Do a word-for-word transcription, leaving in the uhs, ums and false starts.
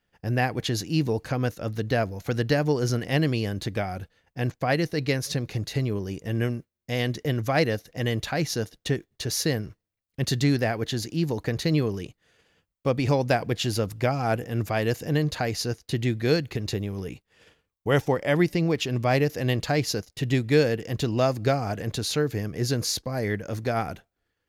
and that which is evil cometh of the devil. For the devil is an enemy unto God, and fighteth against him continually, and, and inviteth and enticeth to, to sin, and to do that which is evil continually. But behold, that which is of God inviteth and enticeth to do good continually. Wherefore everything which inviteth and enticeth to do good, and to love God, and to serve him, is inspired of God.